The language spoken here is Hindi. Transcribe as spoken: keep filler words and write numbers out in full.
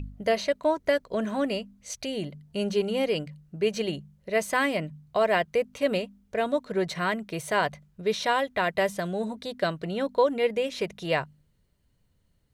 दशकों तक उन्होंने स्टील, इंजीनियरिंग, बिजली, रसायन और आतिथ्य में प्रमुख रुझान के साथ विशाल टाटा समूह की कंपनियों को निर्देशित किया।